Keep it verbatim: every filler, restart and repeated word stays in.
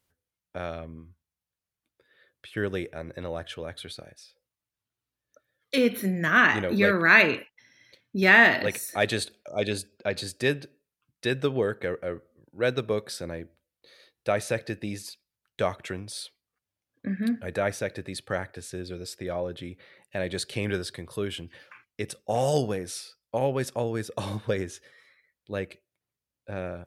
um, purely an intellectual exercise. It's not. You know, You're like, right. Yes. Like I just, I just, I just did, did the work. I, I read the books and I dissected these doctrines. Mm-hmm. I dissected these practices or this theology, and I just came to this conclusion. It's always, always, always, always like uh,